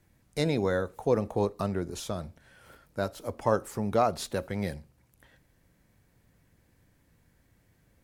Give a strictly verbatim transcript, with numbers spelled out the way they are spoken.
anywhere, quote unquote, under the sun. That's apart from God stepping in.